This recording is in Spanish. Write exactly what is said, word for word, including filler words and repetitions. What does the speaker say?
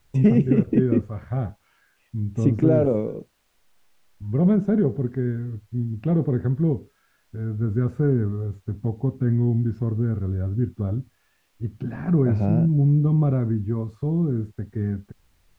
más divertidas, ajá. Sí, Entonces, claro. broma en serio, porque, mm, claro, por ejemplo, eh, desde hace este, poco tengo un visor de realidad virtual y claro, es un Ajá. mundo maravilloso este, que